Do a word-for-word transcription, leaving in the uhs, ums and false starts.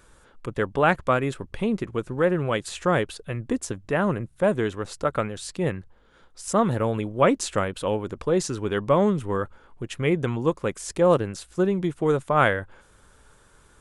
but their black bodies were painted with red and white stripes, and bits of down and feathers were stuck on their skin. Some had only white stripes all over the places where their bones were, which made them look like skeletons flitting before the fire.